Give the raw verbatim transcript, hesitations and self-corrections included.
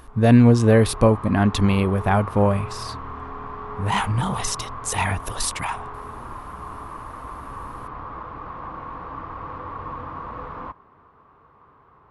Then was there spoken unto me without voice, Thou knowest it, Zarathustra.